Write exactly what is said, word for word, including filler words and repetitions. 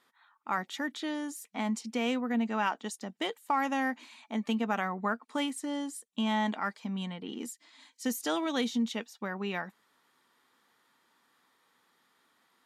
our churches, and today we're going to go out just a bit farther and think about our workplaces and our communities. So still relationships where we are